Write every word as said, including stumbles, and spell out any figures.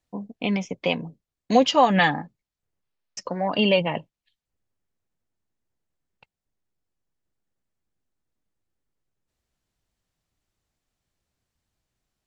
en ese tema. Mucho o nada. Es como ilegal.